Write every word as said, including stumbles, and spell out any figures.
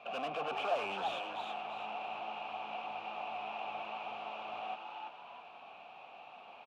Them into the trays.